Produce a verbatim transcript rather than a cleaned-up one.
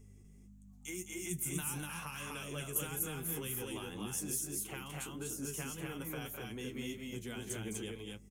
It, it's, it's not, not high enough, like it's, like it's not an inflated line. line. This is, this is, count, count, this is counting on the fact that maybe the Giants are going to get